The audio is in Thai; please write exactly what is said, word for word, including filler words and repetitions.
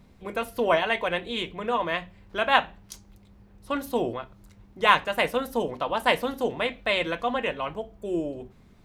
มึงจะสวยอะไรกว่านั้นอีกมึงนึกออกไหมแล้วแบบส้นสูงอะอยากจะใส่ส้นสูงแต่ว่าใส่ส้นสูงไม่เป็นแล้วก็มาเดือดร้อนพวกกู